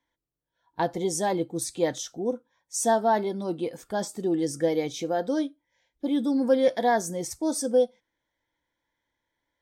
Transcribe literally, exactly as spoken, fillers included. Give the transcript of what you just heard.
Отрезали куски от шкур, совали ноги в кастрюле с горячей водой, придумывали разные способы,